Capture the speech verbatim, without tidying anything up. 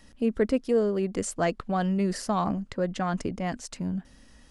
He particularly disliked one new song to a jaunty dance tune.